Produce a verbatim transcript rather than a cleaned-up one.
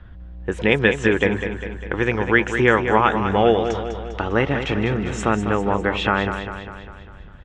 His name is soothing. Everything reeks here of rotten mold. By late afternoon, the sun no longer shines.